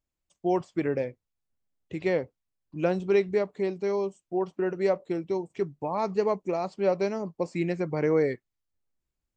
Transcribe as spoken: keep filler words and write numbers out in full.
sports period है, ठीक है, लंच ब्रेक भी आप खेलते हो, स्पोर्ट्स पीरियड भी आप खेलते हो, उसके बाद जब आप क्लास में जाते हो ना पसीने से भरे हुए,